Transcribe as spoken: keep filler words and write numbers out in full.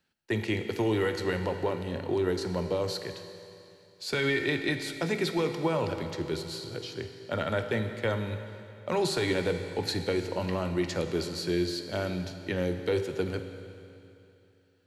thinking if all your eggs were in one, one you know, all your eggs in one basket. So it, it, it's, I think it's worked well having two businesses actually, and, and I think, um, and also you know they're obviously both online retail businesses, and you know both of them have